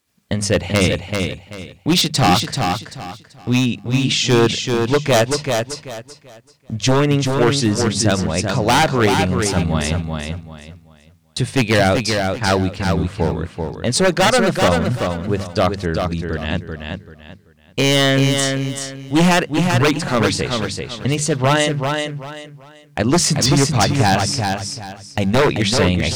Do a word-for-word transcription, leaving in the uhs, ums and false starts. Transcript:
and said, "Hey, said, hey, hey, we should talk. We should talk. We we should, should look at look at joining, joining forces, forces in some way, collaborating, collaborating in some way, in some way to figure out figure out how we can how move we can forward. forward." And so I got, on, so the I got on the phone with Doctor Lee Burnett, Burnett, and, and we had we had great, great conversation. conversation. And he said, "Ryan, Ryan, I listened to your podcast. I know what you're saying. I